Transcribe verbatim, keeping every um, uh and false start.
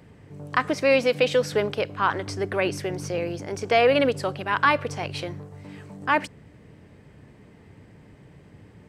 Aquasphere is the official swim kit partner to the Great Swim series, and today we're going to be talking about eye protection. Eye